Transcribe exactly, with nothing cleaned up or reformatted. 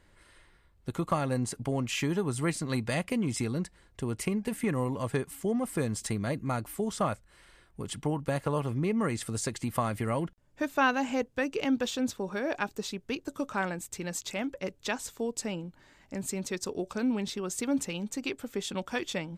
The Cook Islands-born shooter was recently back in New Zealand to attend the funeral of her former Ferns teammate Mark Forsyth, which brought back a lot of memories for the sixty-five-year-old. Her father had big ambitions for her after she beat the Cook Islands tennis champ at just fourteen and sent her to Auckland when she was seventeen to get professional coaching.